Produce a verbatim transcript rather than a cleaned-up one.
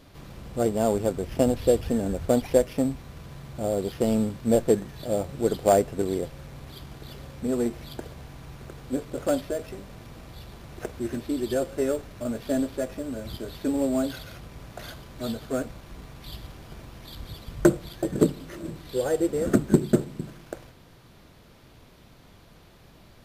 Right now we have the center section and the front section. Uh, the same method uh, would apply to the rear. Merely lift the front section. You can see the dovetail on the center section. There's a similar one on the front. Slide it in.